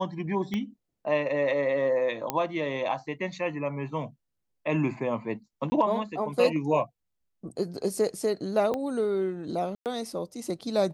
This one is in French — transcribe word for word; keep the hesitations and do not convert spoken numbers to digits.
contribuer aussi, euh, euh, on va dire, à certaines charges de la maison, elle le fait en fait. En tout cas, en, moi, c'est comme fait, ça que je vois. C'est là où l'argent est sorti, c'est qu'il a